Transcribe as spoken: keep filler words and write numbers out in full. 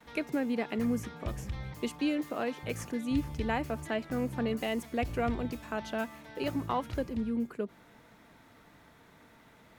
gibt's mal wieder eine Musikbox. Wir spielen für euch exklusiv die Live-Aufzeichnungen von den Bands Black Drum und Departure bei ihrem Auftritt im Jugendclub